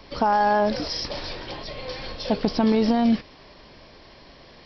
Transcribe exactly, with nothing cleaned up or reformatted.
class, like for some reason.